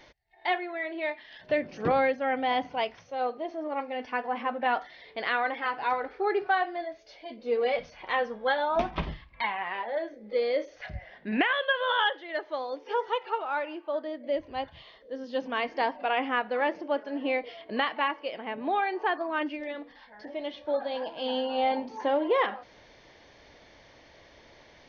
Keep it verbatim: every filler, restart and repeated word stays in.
everywhere in here. Their drawers are a mess. Like, so this is what I'm going to tackle. I have about an hour and a half, hour to forty-five minutes to do it, as well as this mountain of laundry to fold. So like I've already folded this much. This is just my stuff, but I have the rest of what's in here in that basket, and I have more inside the laundry room to finish folding. And so yeah.